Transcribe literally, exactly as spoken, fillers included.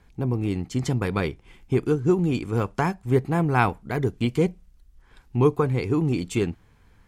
Năm một nghìn chín trăm bảy mươi bảy, Hiệp ước hữu nghị và hợp tác Việt Nam-Lào đã được ký kết. Mối quan hệ hữu nghị truyền